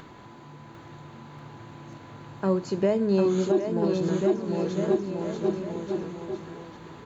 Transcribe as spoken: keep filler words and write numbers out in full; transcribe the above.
а у тебя не невозможно